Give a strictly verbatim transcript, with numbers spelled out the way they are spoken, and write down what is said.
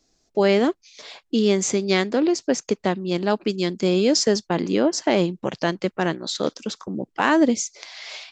pueda y enseñándoles pues que también la opinión de ellos es valiosa e importante para nosotros como padres.